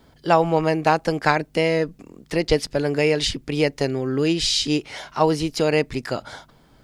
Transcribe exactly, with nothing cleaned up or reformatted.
La un moment dat în carte treceți pe lângă el și prietenul lui și auziți o replică.